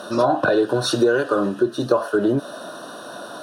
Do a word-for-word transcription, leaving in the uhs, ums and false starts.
Elle est considérée comme une petite orpheline.